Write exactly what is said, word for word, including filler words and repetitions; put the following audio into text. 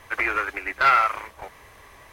període militar,